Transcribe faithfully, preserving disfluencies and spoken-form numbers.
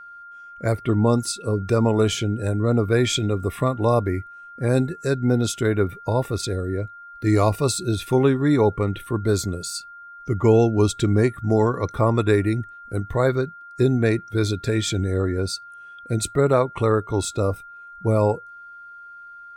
After months of demolition and renovation of the front lobby and administrative office area, the office is fully reopened for business. The goal was to make more accommodating and private inmate visitation areas and spread out clerical stuff while